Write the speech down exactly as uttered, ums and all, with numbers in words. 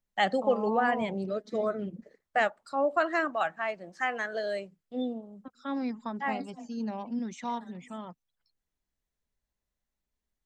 แต่ทุกอ๋คนรู้ว่าเนี่ยมีอรถชนแบบเขาค่อนข้างปลอดภัยถึงขั้นนั้นเลย อืมค่อนข้างมีความ ใช่ใช่ privacy เนาะอืมหนูชอบหนูชอบ